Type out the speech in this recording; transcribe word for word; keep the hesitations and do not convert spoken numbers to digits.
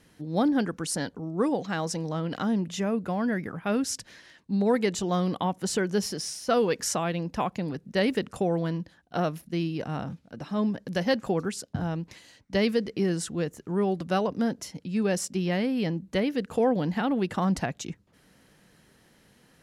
one hundred percent Rural Housing Loan. I'm Jo Garner, your host, mortgage loan officer. This is so exciting, talking with David Corwin of the uh, the home the headquarters. Um, David is with Rural Development, U S D A. And David Corwin, how do we contact you?